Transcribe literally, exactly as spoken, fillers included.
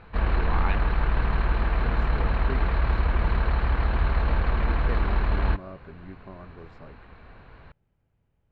Why? The kid went to warm up, and UConn was like